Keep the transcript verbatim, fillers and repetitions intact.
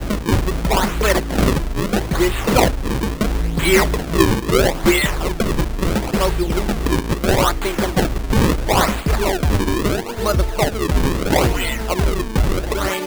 Motherfucker.